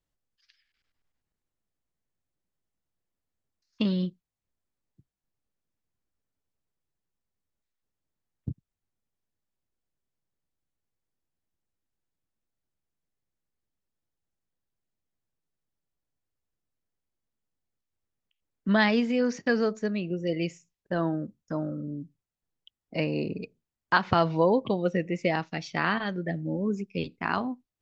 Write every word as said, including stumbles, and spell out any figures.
Sim. Mas e os seus outros amigos? Eles estão tão, é, a favor com você ter se afastado da música e tal?